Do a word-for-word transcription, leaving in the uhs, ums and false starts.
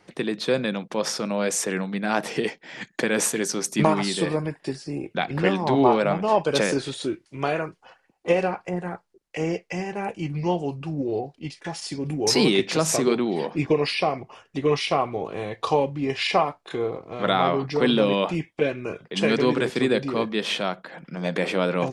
Le leggende non possono essere nominate per essere Ma sostituite. assolutamente sì. Dai, quel No, duo ma, ma era... no per essere Cioè, sostituito, ma era, era, era, e- era il nuovo duo, il classico duo, no? sì, Che il c'è classico stato, duo. li conosciamo, li conosciamo, eh, Kobe e Shaq, eh, Michael Bravo, Jordan e quello... Pippen, Il cioè, mio duo capito che ti preferito voglio è dire? Kobe e Shaq. Non mi piaceva Eh, troppo.